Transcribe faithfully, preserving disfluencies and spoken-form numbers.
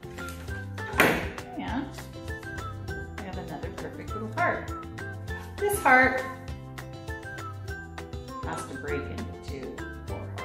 And we have another perfect little heart. This heart has to break into